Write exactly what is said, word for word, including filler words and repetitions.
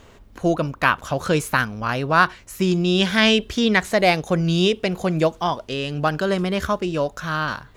ผู้กำกับเขาเคยสั่งไว้ว่าซีนนี้ให้พี่นักแสดงคนนี้เป็นคนยกออกเองบอลก็เลยไม่ได้เข้าไปยกค่ะ